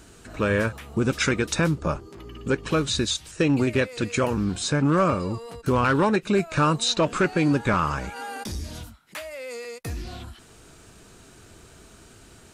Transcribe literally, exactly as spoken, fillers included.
player, with a trigger temper. The closest thing we get to John Senro, who ironically can't stop ripping the guy.